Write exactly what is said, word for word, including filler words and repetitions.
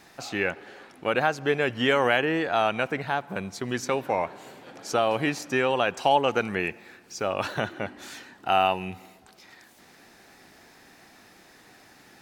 last year, but it has been a year already. Uh, nothing happened to me so far. So he's still like taller than me. So um,